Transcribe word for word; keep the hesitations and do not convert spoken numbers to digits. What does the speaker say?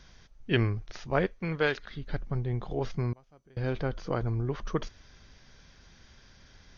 Im Zweiten Weltkrieg hat man den großen Wasserbehälter zu einem Luftschutz